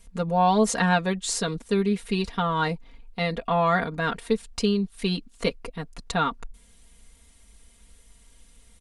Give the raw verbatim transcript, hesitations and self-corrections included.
The walls average some thirty feet high and are about fifteen feet thick at the top.